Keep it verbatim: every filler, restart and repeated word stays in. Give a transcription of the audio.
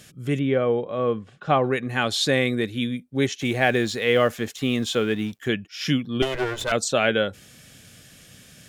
video of Kyle Rittenhouse saying that he wished he had his A R fifteen so that he could shoot looters outside a